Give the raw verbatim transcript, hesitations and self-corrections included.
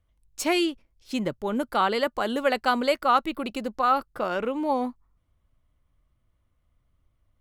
ச்சை, இந்த பொண்ணு காலைல பல்லு விளக்காமலே காப்பி குடிக்குதுப்பா, கருமம்.